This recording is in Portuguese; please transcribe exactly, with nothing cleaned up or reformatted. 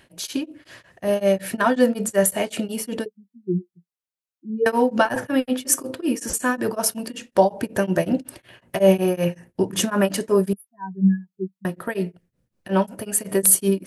é, final de dois mil e dezessete, início de dois mil e dezoito. E eu basicamente escuto isso, sabe? Eu gosto muito de pop também. É, ultimamente eu tô viciada na Tate McRae. Eu não tenho certeza se,